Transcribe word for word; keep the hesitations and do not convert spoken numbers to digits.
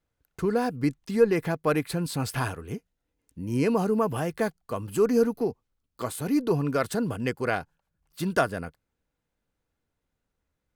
ठुला वित्तीय लेखापरीक्षण संस्थाहरूले नियमहरूमा भएका कमजोरीहरूको कसरी दोहन गर्छन् भन्ने कुरा चिन्ताजनक।